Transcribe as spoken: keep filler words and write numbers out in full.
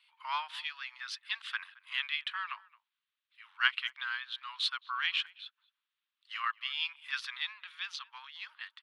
All feeling is infinite and eternal. You recognize no separations. Your being is an indivisible unit.